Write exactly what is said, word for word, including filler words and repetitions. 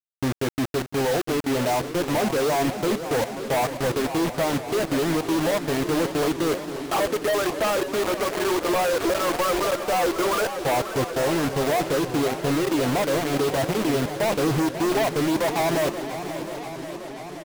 Baby announcement Monday on Facebook. Fox was a three-time champion with the Los Angeles Lakers. I think L A Times team is up here with the Lions. Leonard Byrne, what up, guys, doing it? Fox was born in Toronto to a Canadian mother and a Bahamian father who grew up in the Bahamas.